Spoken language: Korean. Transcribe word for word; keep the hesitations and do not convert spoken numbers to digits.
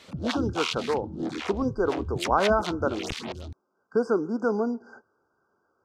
믿음조차도 그분께로부터 와야 한다는 것입니다. 그래서 믿음은